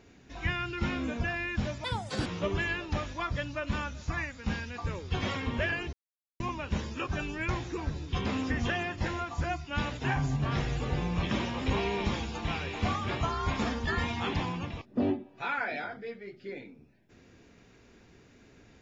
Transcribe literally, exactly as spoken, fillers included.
The man was walking but not slaving any dough. Then a woman looking real cool. She said to herself, now that's not cool. Hi, I'm B B King.